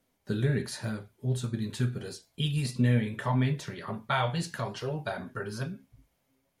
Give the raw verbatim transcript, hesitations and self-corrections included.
The lyrics have also been interpreted as Iggy's knowing commentary on Bowie's cultural vampirism.